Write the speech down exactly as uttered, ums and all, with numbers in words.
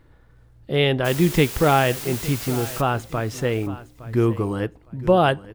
And I do take pride in teaching this class by saying Google it, but